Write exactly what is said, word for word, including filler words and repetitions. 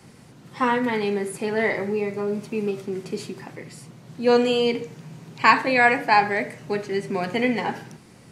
Hi, my name is Taylor and we are going to be making tissue covers. You'll need half a yard of fabric, which is more than enough,